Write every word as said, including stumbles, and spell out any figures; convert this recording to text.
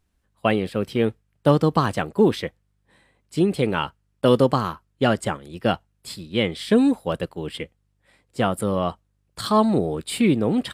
欢迎收听兜兜爸讲故事。今天啊，兜兜爸要讲一个体验生活的故事，叫做《汤姆去农场》。